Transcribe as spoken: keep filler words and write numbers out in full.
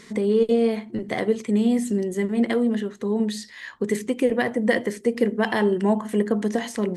انت ياه، انت قابلت ناس من زمان قوي ما شفتهمش، وتفتكر بقى، تبدأ تفتكر بقى المواقف اللي كانت بتحصل